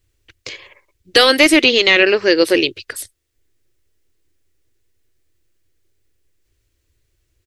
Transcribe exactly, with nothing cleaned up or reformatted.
¿Dónde se originaron los Juegos Olímpicos?